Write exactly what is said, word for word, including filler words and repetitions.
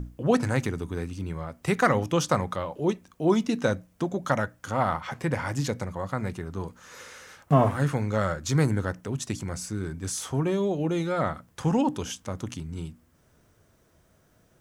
覚えてないけれど具体的には手から落としたのか置い、置いてたどこからか手で弾いちゃったのか分かんないけれど、ああ iPhone が地面に向かって落ちてきます。でそれを俺が取ろうとした時に